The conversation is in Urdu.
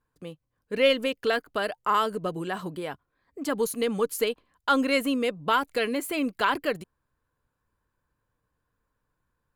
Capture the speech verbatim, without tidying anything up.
میں ریلوے کلرک پر آگ ببولا ہو گیا جب اس نے مجھ سے انگریزی میں بات کرنے سے انکار کر دیا۔